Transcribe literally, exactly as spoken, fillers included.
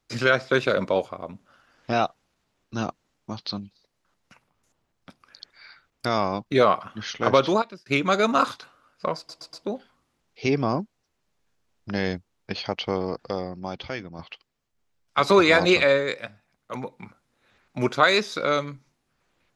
die vielleicht Löcher im Bauch haben. Ja, ja, macht Sinn. Ja, Ja, nicht aber schlecht. du hattest HEMA gemacht, sagst du? HEMA? Nee, ich hatte äh, Muay Thai gemacht. Ach so, ja, nee, Karate. äh, Mu- Muay Thai ist, ähm,